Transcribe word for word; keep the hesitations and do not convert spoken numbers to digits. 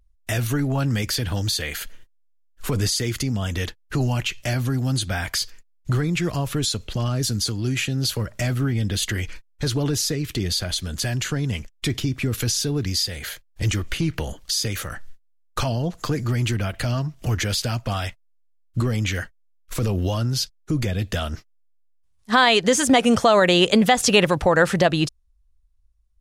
everyone makes it home safe. For the safety-minded who watch everyone's backs, Grainger offers supplies and solutions for every industry, as well as safety assessments and training to keep your facilities safe and your people safer. Call, click Grainger dot com, or just stop by. Grainger, for the ones who get it done. Hi, this is Megan Cloherty, investigative reporter for W T O.